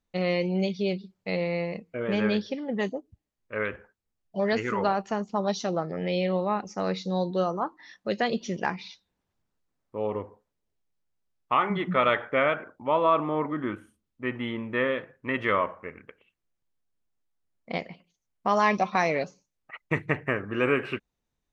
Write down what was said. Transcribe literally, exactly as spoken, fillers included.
Ee, nehir ee, Evet, ne evet, nehir mi dedim? evet. Orası Nehirova. zaten savaş alanı. Nehirova savaşın olduğu alan. O yüzden ikizler. Doğru. Hı Hangi hı. karakter Valar Morghulis dediğinde ne cevap verilir? Evet. Valar Dohaeris. Bilerek şık.